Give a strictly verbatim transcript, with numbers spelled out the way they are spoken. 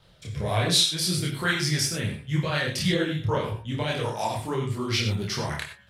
Surprise? This is the craziest thing. You buy a T R D Pro, you buy their off-road version of the truck.